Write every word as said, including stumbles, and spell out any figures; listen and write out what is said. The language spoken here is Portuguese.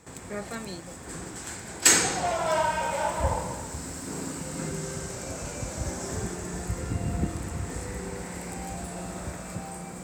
pra família.